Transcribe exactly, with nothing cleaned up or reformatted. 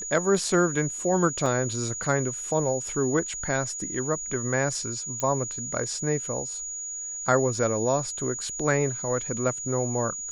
ever served in former times as a kind of funnel through which passed the eruptive masses vomited by Snæfell's, I was at a loss to explain how it had left no marks.